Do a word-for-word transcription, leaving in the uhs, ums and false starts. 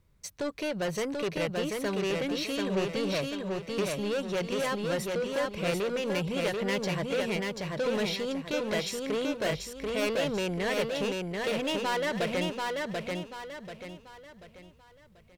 वस्तु के वजन के प्रति संवेदनशील होती है, इसलिए यदि आप वस्तु को थैले में नहीं रखना चाहते हैं तो मशीन के टच स्क्रीन पर थैले में न रखें कहने वाला बटन वाला बटन